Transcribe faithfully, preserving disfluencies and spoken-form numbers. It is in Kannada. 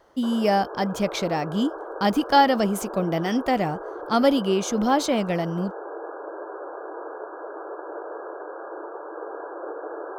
ಇ ಯ ಅಧ್ಯಕ್ಷರಾಗಿ ಅಧಿಕಾರ ವಹಿಸಿಕೊಂಡ ನಂತರ ಅವರಿಗೆ ಶುಭಾಶಯಗಳನ್ನು